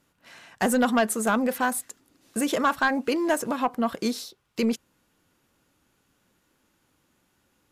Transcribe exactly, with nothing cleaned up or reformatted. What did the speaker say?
Also nochmal zusammengefasst, sich immer fragen, bin das überhaupt noch ich, dem ich